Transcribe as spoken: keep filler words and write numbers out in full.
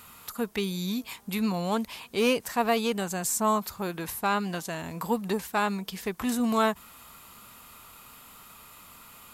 pays, du monde, et travailler dans un centre de femmes, dans un groupe de femmes qui fait plus ou moins